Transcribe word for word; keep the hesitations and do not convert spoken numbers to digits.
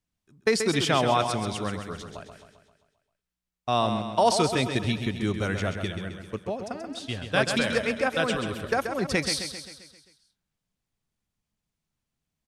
basically Deshaun Watson was running for his life. Um, also think that he could do a better job getting rid of the football at times. Yeah, that's like he, he definitely, that's really definitely takes